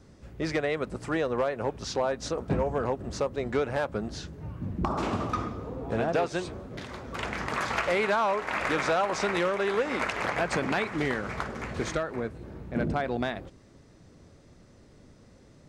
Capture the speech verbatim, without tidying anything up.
He's going to aim at the three on the right and hope to slide something over and hoping something good happens. And that it doesn't. Is... Eight out gives Allison the early lead. That's a nightmare to start with in a title match.